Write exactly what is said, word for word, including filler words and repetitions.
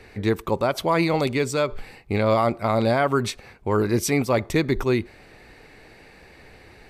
difficult. That's why he only gives up, you know, on, on average, or it seems like typically